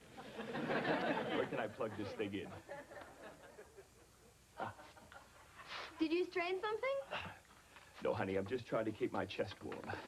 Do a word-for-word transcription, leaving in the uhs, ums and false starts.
Where can I plug this thing in? Ah. Did you strain something? No, honey, I'm just trying to keep my chest warm.